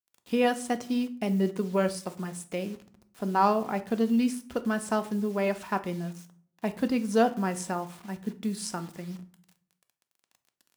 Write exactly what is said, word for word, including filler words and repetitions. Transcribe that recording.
"Here," said he, "ended the worst of my stay, for now I could at least put myself in the way of happiness. I could exert myself, I could do something."